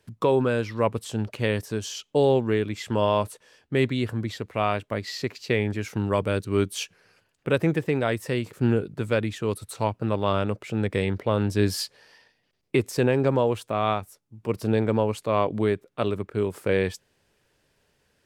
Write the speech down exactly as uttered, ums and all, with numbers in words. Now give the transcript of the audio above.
Gomez, Robertson, Curtis, all really smart. Maybe you can be surprised by six changes from Rob Edwards. But I think the thing I take from the, the very sort of top in the lineups and the game plans is it's an N'Gamoa start, but it's an N'Gamoa start with a Liverpool first.